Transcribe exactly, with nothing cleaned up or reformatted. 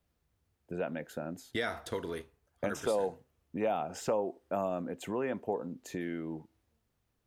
Does that make sense? Yeah, totally. one hundred percent. And so, yeah, so um, it's really important to